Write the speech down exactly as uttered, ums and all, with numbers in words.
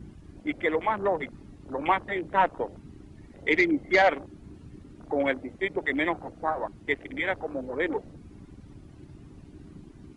y que lo más lógico, lo más sensato era iniciar con el distrito que menos costaba, que sirviera como modelo